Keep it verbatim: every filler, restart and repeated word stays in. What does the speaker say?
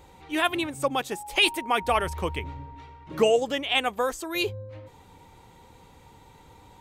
You haven't even so much as tasted my daughter's cooking. Golden anniversary?